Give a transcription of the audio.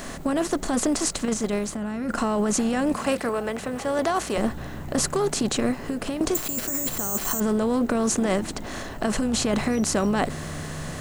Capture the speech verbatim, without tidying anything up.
One of the pleasantest visitors that I recall was a young Quaker woman from Philadelphia, a school teacher who came to see for herself how the Lowell girls lived, of whom she had heard so much.